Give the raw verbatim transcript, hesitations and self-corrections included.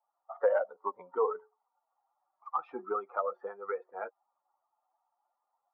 a fat that's looking good, I should really colour sand the rest now.